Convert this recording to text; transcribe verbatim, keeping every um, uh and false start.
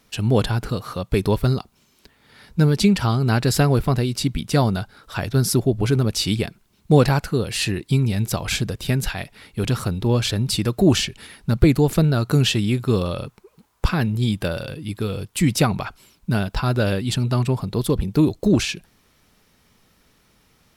是莫扎特和贝多芬了。那么经常拿这三位放在一起比较呢，海顿似乎不是那么起眼。莫扎特是英年早逝的天才，有着很多神奇的故事。那贝多芬呢，更是一个叛逆的一个巨匠吧。那他的一生当中很多作品都有故事。